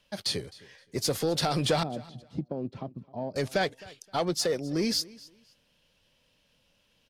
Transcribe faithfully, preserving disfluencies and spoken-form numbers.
have to. It's a full-time job to keep on top of all. In fact, I would say at least